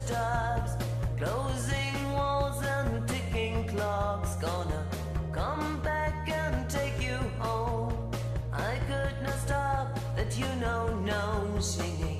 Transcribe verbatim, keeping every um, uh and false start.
stops. Closing walls and ticking clocks gonna come back and take you home. I could not stop that you know, no singing.